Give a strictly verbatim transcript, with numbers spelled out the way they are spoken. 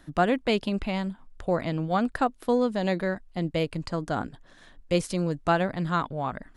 Buttered baking pan, pour in one cupful of vinegar and bake until done, basting with butter and hot water.